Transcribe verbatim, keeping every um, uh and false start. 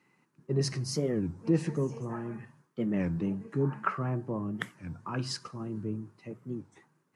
It is considered a difficult climb, demanding good crampon and ice climbing technique.